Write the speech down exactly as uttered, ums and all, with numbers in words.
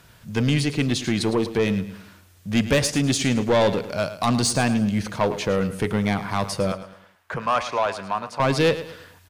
The music industry has always been the best industry in the world at uh, understanding youth culture and figuring out how to commercialize and monetize it.